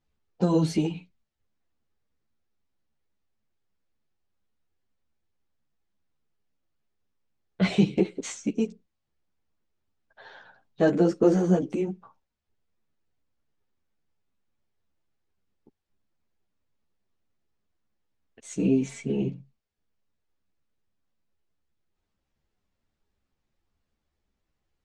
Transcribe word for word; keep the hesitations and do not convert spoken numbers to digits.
Todo sí. Sí, las dos cosas al tiempo. Sí, sí.